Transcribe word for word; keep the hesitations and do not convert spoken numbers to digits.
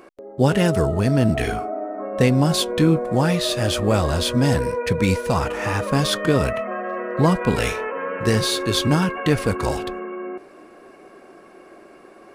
Whatever women do, they must do twice as well as men to be thought half as good. Luckily, this is not difficult.